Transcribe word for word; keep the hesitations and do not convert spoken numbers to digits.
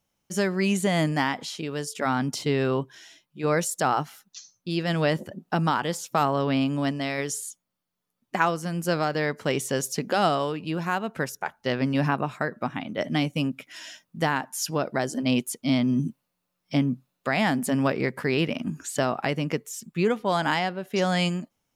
There's a reason that she was drawn to your stuff, even with a modest following, when there's thousands of other places to go. You have a perspective and you have a heart behind it. And I think that's what resonates in, in brands and what you're creating. So I think it's beautiful. And I have a feeling